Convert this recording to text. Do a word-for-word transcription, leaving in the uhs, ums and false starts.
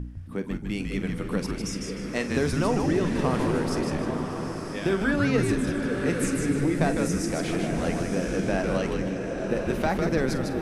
equipment being given for Christmas. And there's no real controversy there. Yeah. There really isn't. It's, we've had this discussion, like, that, that like, the, the fact that there's